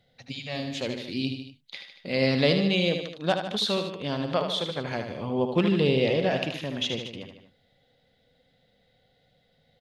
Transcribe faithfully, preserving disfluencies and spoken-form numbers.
مدينة مش عارف ايه. آه، لان لا بص يعني بقى بص لك على حاجة، هو كل عيلة اكيد فيها مشاكل يعني.